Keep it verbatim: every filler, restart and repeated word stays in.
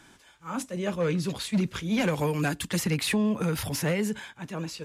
Hein, c'est-à-dire, euh, ils ont reçu des prix. Alors, euh, on a toute la sélection euh, française, internationale.